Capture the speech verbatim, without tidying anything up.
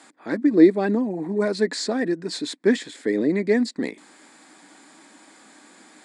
I believe I know who has excited the suspicious feeling against me.